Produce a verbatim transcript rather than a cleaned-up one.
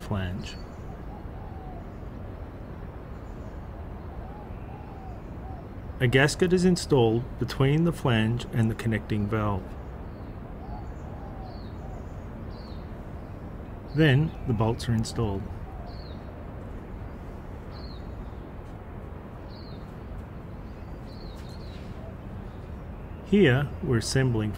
flange. A gasket is installed between the flange and the connecting valve. Then the bolts are installed. Here we're assembling